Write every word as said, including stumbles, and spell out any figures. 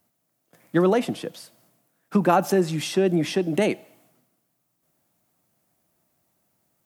Your relationships, who God says you should and you shouldn't date.